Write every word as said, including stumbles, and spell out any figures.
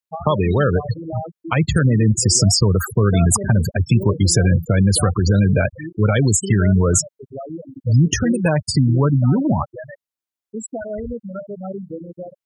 probably aware of it. I turn it into some sort of flirting. It's kind of, I think what you said, and if I misrepresented that, what I was hearing was, you turn it back to, what do you want?